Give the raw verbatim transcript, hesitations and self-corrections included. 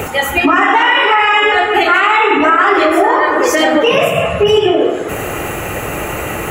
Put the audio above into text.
Mother hand and Balu, kiss Pilu.